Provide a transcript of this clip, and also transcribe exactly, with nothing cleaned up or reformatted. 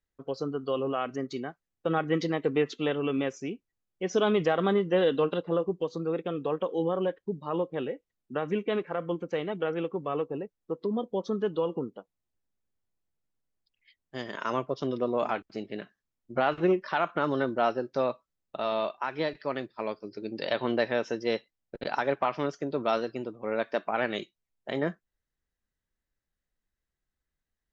পছন্দের দল হলো আর্জেন্টিনা, কারণ আর্জেন্টিনা একটা বেস্ট প্লেয়ার হলো মেসি। এছাড়া আমি জার্মানির দে- দলটার খেলা খুব পছন্দ করি, কারণ দলটা ওভারঅল খুব ভালো খেলে। ব্রাজিলকে আমি খারাপ বলতে চাই না, ব্রাজিলও খুব ভালো খেলে। তো তোমার পছন্দের দল কোনটা? হ্যাঁ, আমার পছন্দ হলো আর্জেন্টিনা। ব্রাজিল খারাপ না, মানে ব্রাজিল তো আহ, আগে আগে অনেক ভালো খেলতো, কিন্তু এখন দেখা যাচ্ছে যে আগের পারফরমেন্স কিন্তু ব্রাজিল কিন্তু ধরে রাখতে পারে নাই, তাই না?